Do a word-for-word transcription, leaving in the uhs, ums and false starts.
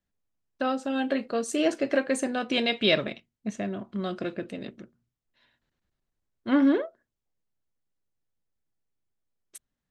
Todos saben ricos. Sí, es que creo que ese no tiene pierde. Ese no, no creo que tiene pierde. Ujú.